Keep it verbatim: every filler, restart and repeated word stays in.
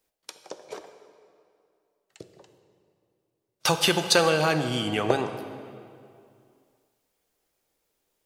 터키 복장을 한 이 인형은